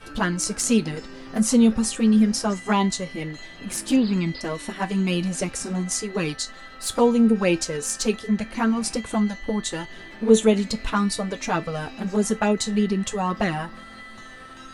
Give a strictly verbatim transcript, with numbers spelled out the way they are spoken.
plan succeeded, and Signor Pastrini himself ran to him, excusing himself for having made His Excellency wait, scolding the waiters, taking the candlestick from the porter, who was ready to pounce on the traveller, and was about to lead him to Albert,